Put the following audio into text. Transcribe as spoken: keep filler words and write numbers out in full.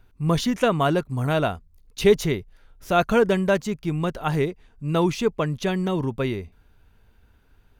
म्हशीचा मालक म्हणाला, छे छे, साखळदंडाची किंमत आहे नऊशे पंचाण्णव रुपये.